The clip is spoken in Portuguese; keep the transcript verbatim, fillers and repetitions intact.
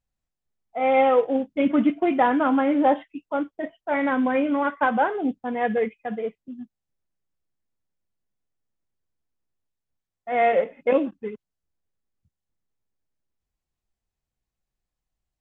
é, o tempo de cuidar, não, mas acho que quando você se torna mãe não acaba nunca, né, a dor de cabeça. É, eu